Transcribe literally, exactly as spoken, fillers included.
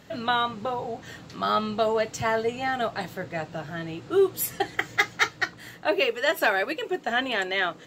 Mambo, Mambo Italiano. I forgot the honey. Oops. Okay, but that's all right. We can put the honey on now.